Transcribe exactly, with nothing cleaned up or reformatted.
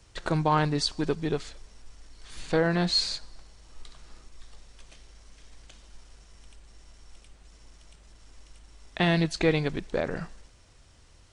to combine this with a bit of fairness. And it's getting a bit better.